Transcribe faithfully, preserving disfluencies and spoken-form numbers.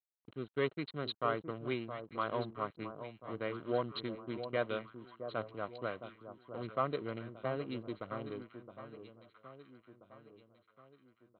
It was greatly to my surprise when we, my own party, with a one, two, three together, started our sledge, and we found it running fairly easily behind us.